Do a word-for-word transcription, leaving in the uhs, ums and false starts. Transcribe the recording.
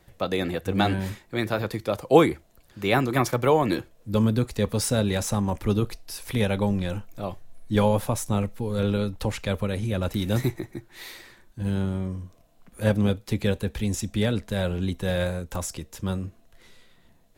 enheter. Men mm. jag vet inte att jag tyckte att oj, det är ändå ganska bra nu. De är duktiga på att sälja samma produkt flera gånger. Ja. Jag fastnar på, eller torskar på det hela tiden. uh, även om jag tycker att det principiellt är lite taskigt. Men